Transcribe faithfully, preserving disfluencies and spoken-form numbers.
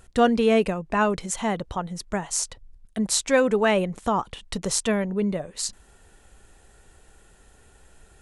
Don Diego bowed his head upon his breast, and strode away in thought to the stern windows.